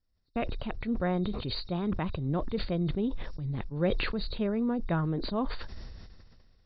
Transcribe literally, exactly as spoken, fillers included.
Expect Captain Brandon to stand back and not defend me when that wretch was tearing my garments off?